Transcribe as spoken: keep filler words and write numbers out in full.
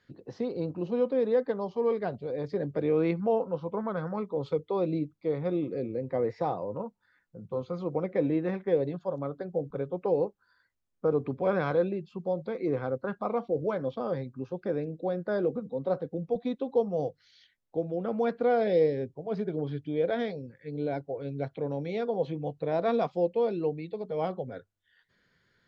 Sí, incluso yo te diría que no solo el gancho, es decir, en periodismo nosotros manejamos el concepto de lead, que es el, el encabezado, ¿no? Entonces se supone que el lead es el que debería informarte en concreto todo, pero tú puedes dejar el lead, suponte, y dejar tres párrafos buenos, ¿sabes? Incluso que den cuenta de lo que encontraste, que un poquito como, como una muestra de, ¿cómo decirte? Como si estuvieras en, en la, co- en gastronomía, como si mostraras la foto del lomito que te vas a comer.